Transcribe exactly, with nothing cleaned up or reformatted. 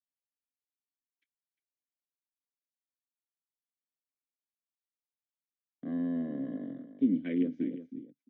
ああ、手に入りやすいやつ。